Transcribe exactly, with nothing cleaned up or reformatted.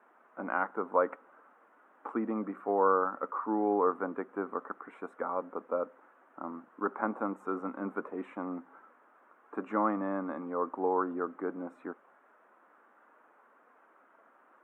an act of like pleading before a cruel or vindictive or capricious God, but that um, repentance is an invitation to join in in your glory, your goodness, your